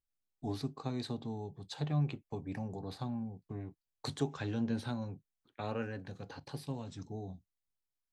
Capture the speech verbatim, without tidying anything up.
오스카에서도 뭐 촬영 기법 이런 거로 상을, 그쪽 관련된 상은 라라랜드가 다 탔어가지고